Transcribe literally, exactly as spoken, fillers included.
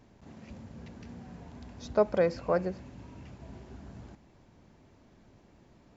что происходит